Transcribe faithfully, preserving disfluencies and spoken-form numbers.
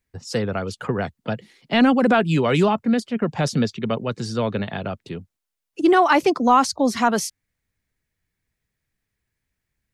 say that I was correct. But Anna, what about you? Are you optimistic or pessimistic about what this is all going to add up to? You know, I think law schools have a